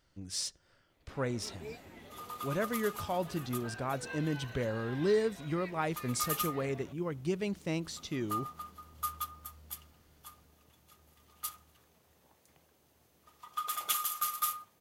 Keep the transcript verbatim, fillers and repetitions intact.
Praise him. Whatever you're called to do as God's image bearer, live your life in such a way that you are giving thanks to